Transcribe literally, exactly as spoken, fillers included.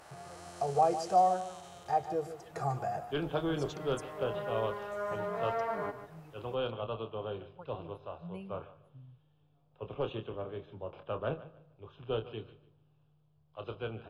A white star, active combat. Yerin tagoyunu kısa çıta çıtavat. Ялангуяа гадаадд байгаа эрэлттэй холбоотой асуудлаар тодорхой шийдвэр гаргахыг гэсэн бодолтой байна. Нөхцөл байдлыг газар дээр нь